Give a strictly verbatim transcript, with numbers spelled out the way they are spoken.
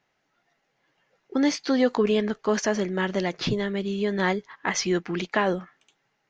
Un estudio cubriendo costas del mar de la China Meridional ha sido publicado.